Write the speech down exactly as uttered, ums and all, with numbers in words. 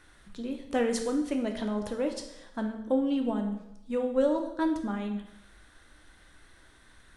There is one thing that can alter it, and only one, your will and mine.